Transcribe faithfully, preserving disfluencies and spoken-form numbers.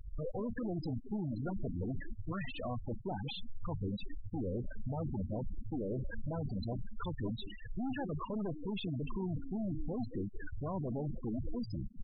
By implementing tools rapidly, flash after flash, cottage, field, mountaintop, field, mountaintop, cottage, we have a conversation between three voices rather than three voices.